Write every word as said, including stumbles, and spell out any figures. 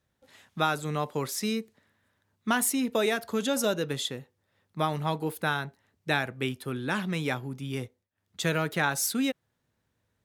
و از اونا پرسید مسیح باید کجا زاده بشه؟ و اونها گفتن در بیت لحم یهودیه، چرا که از سوی